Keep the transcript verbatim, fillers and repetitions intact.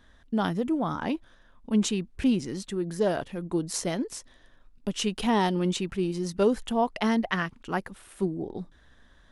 Neither do I, when she pleases to exert her good sense, but she can, when she pleases, both talk and act like a fool.